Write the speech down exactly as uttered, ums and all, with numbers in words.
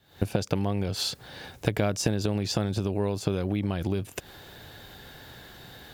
manifest among us, that God sent his only Son into the world so that we might live